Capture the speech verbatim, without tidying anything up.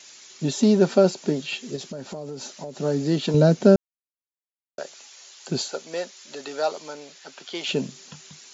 You see, the first page is my father's authorization letter to submit the development application.